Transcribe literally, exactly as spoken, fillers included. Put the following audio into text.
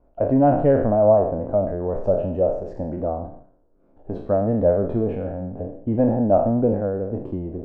I do not care for my life in a country where such injustice can be done. His friend endeavored to assure him that even had nothing been heard of the key, the